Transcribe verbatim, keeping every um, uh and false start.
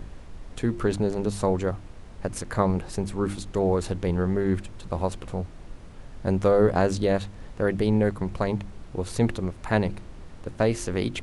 Two prisoners and a soldier had succumbed since Rufus Dawes had been removed to the hospital, and though as yet there had been no complaint or symptom of panic, the face of each